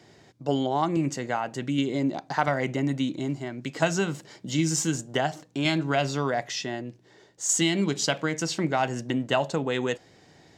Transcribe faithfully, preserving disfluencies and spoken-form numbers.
belonging to God, to be in, have our identity in him. Because of Jesus' death and resurrection, sin, which separates us from God, has been dealt away with.